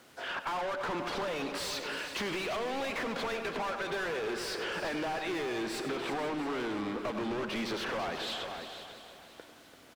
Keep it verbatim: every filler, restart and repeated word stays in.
our complaints to the only complaint department there is, and that is the throne room of the Lord Jesus Christ.